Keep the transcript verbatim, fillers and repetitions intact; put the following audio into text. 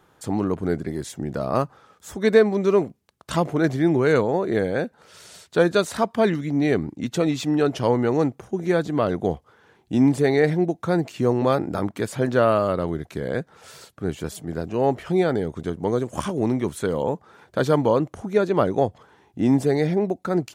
선물로 보내드리겠습니다. 소개된 분들은 다 보내드리는 거예요. 예. 자, 일단 사팔육이 님, 이천이십 년 좌우명은 포기하지 말고 인생의 행복한 기억만 남게 살자라고 이렇게 보내주셨습니다. 좀 평이하네요. 그죠? 뭔가 좀 확 오는 게 없어요. 다시 한번 포기하지 말고 인생의 행복한